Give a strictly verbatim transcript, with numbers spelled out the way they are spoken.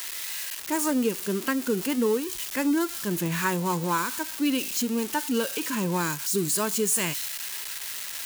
Các doanh nghiệp cần tăng cường kết nối, các nước cần phải hài hòa hóa các quy định trên nguyên tắc lợi ích hài hòa, rủi ro chia sẻ.